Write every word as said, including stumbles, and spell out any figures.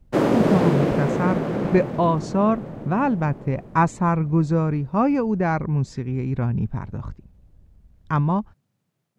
مختصر به آثار و البته اثرگذاری های او در موسیقی ایرانی پرداختیم. اما